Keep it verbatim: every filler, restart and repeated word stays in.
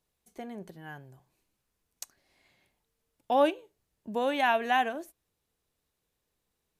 estén entrenando. Hoy voy a hablaros